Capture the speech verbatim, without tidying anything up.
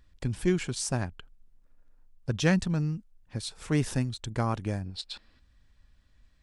Confucius said, "A gentleman has three things to guard against: